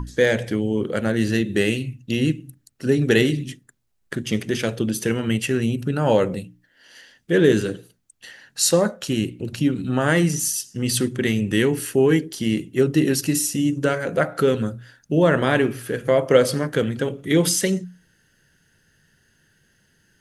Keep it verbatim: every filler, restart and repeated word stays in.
Certo, eu analisei bem e lembrei de que eu tinha que deixar tudo extremamente limpo e na ordem. Beleza. Só que o que mais me surpreendeu foi que eu, de- eu esqueci da, da cama. O armário ficava próximo à cama. Então eu sentei